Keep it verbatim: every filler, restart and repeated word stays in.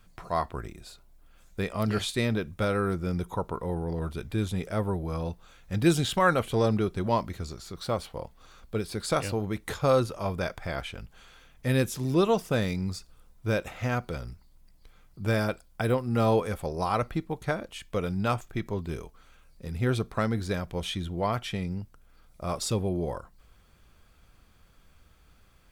properties. They understand it better than the corporate overlords at Disney ever will. And Disney's smart enough to let them do what they want because it's successful. But it's successful yeah. because of that passion. And it's little things that happen that I don't know if a lot of people catch, but enough people do. And here's a prime example. She's watching uh, Civil War.